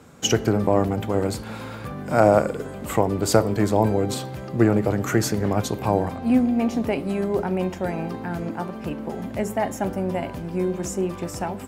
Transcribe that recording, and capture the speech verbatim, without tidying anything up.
Restricted environment, whereas uh, from the seventies onwards, we only got increasing amounts of power. You mentioned that you are mentoring um, other people. Is that something that you received yourself?